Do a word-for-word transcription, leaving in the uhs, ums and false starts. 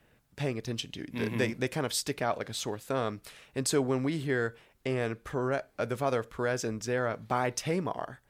paying attention to. Mm-hmm. They they kind of stick out like a sore thumb. And so when we hear, and Perez, uh, the father of Perez and Zerah by Tamar,